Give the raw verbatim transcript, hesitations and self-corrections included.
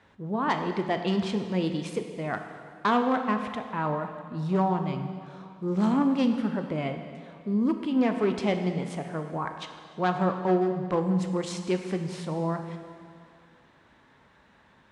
Why did that ancient lady sit there, hour after hour, yawning, longing for her bed, looking every ten minutes at her watch, while her old bones were stiff and sore,